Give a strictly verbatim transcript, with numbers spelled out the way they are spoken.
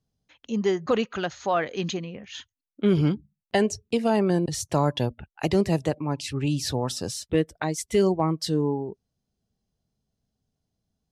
in the curricula for engineers. Mm-hmm. And if I'm a startup, I don't have that much resources, but I still want to